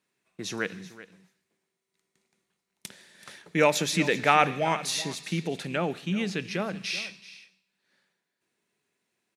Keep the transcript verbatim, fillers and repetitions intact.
is written. We also see that God wants his people to know he is a judge.